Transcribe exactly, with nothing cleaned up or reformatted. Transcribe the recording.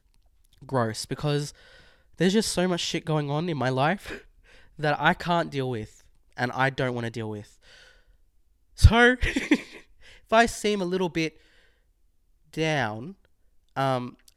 gross, because there's just so much shit going on in my life that I can't deal with and I don't want to deal with. So if I seem a little bit down, um,